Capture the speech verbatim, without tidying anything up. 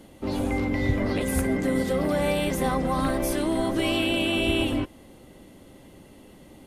Racing through the waves, I want to be